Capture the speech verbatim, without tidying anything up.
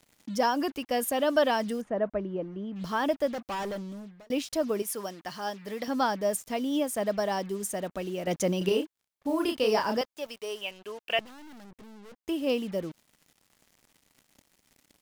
ಜಾಗತಿಕ ಸರಬರಾಜು ಸರಪಳಿಯಲ್ಲಿ ಭಾರತದ ಪಾಲನ್ನು ಬಲಿಷ್ಠಗೊಳಿಸುವಂತಹ ದೃಢವಾದ ಸ್ಥಳೀಯ ಸರಬರಾಜು ಸರಪಳಿಯ ರಚನೆಗೆ ಹೂಡಿಕೆಯ ಅಗತ್ಯವಿದೆ ಎಂದು ಪ್ರಧಾನಮಂತ್ರಿ ಒತ್ತಿ ಹೇಳಿದರು.